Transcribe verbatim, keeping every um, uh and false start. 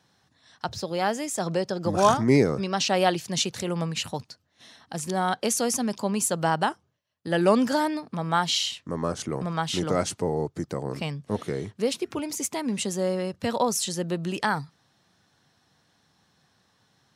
הפסוריאזיס הרבה יותר גרוע מחמיר. ממה שהיה לפני שהתחילו ממשחות. אז ל-אס או אס המקומי סבבה, ללונגרן ממש... ממש לא. ממש לא. נדרש פה פתרון. כן. אוקיי. ויש טיפולים סיסטמיים שזה פר אוס, שזה בבליעה.